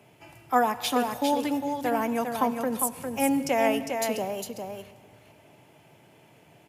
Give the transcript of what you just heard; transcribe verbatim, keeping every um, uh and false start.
are actually, are actually holding, holding their annual their conference, annual conference in Derry today. today.